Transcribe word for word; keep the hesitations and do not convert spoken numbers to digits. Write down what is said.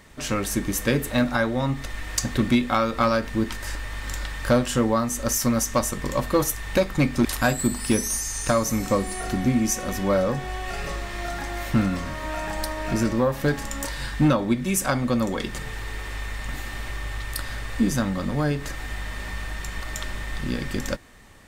city-states, and I want to be al allied with culture ones as soon as possible. Of course, technically I could get thousand gold to these as well. Hmm. Is it worth it? No, with these I'm gonna wait. These I'm gonna wait. Yeah, get that.